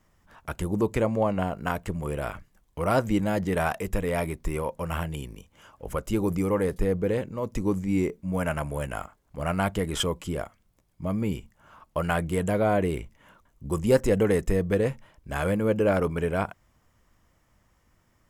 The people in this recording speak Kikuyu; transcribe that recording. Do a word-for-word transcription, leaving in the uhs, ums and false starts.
Akĩguthũkĩra mwana na akĩmwĩra, "Ũrathiĩ na njĩra ĩtarĩ ya gĩtĩo ona hanini. Ũbatiĩ gũthiĩ ũrorete mbere no ti gũthiĩ mwena na mwena." Mwana nake agĩcokia, "Mami, ona ngĩendaga-rĩ, ngũthiĩ atĩa ndorete mbere, nawe nĩwe ndĩrarũmĩrĩra?"